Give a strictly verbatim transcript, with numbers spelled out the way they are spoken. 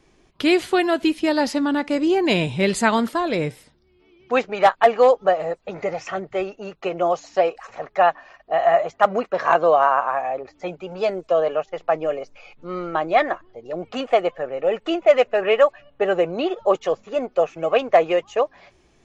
¿Qué fue noticia la semana que viene, Elsa González? Pues mira, algo eh, interesante y, y que nos eh, acerca, eh, está muy pegado al sentimiento de los españoles. Mañana, sería un quince de febrero, el quince de febrero, pero de mil ochocientos noventa y ocho,